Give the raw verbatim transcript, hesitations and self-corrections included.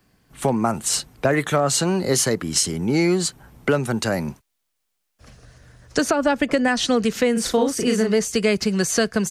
For months, Barry Clarson, S A B C News, Bloemfontein. The South African National Defence Force is investigating the circumstances